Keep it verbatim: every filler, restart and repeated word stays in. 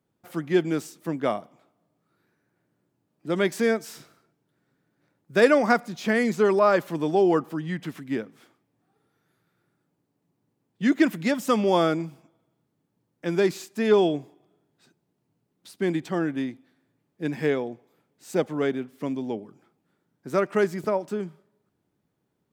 forgiveness from God. Does that make sense? They don't have to change their life for the Lord for you to forgive. You can forgive someone and they still spend eternity in hell separated from the Lord. Is that a crazy thought too?